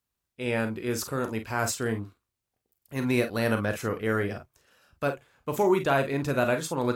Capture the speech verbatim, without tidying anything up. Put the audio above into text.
and is currently pastoring in the Atlanta metro area. But before we dive into that, I just want to let